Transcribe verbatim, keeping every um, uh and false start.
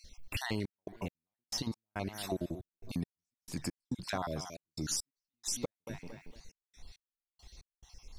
came in nineteen ninety-four and visited two times as a study.